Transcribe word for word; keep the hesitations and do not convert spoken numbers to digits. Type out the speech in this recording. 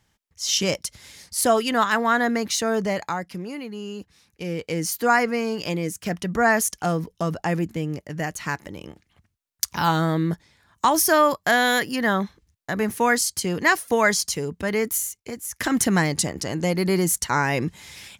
shit. So, you know, I want to make sure that our community is, is thriving and is kept abreast of, of everything that's happening. Um, also, uh, you know, I've been forced to, not forced to, but it's it's come to my attention that it, it is time